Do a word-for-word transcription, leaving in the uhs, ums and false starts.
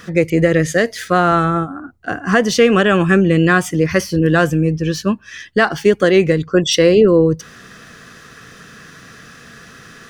حقتي درست، فهذا شيء مرة مهم للناس اللي يحسوا إنه لازم يدرسوا. لا، في طريقة لكل شيء و